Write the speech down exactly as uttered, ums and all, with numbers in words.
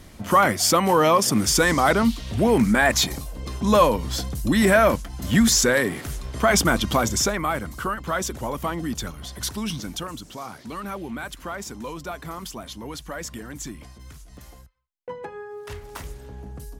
Price somewhere else on the same item? We'll match it. Lowe's, we help, you save. Price match applies to same item. Current price at qualifying retailers. Exclusions and terms apply. Learn how we'll match price at lowes dot com slash lowest price guarantee.